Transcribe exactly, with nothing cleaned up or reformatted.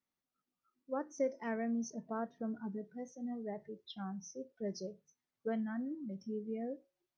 What set Aramis apart from other personal rapid transit projects were non-material